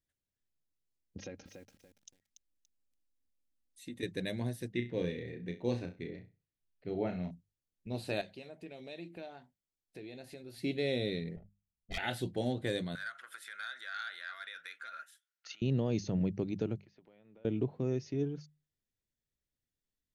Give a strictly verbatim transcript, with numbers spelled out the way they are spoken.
Exacto, exacto, exacto. Sí, te- tenemos ese tipo de, de cosas que, que, bueno, no sé, aquí en Latinoamérica se viene haciendo cine, ya supongo que de manera profesional, ya, ya varias décadas. Sí, no, y son muy poquitos los que se pueden dar el lujo de decir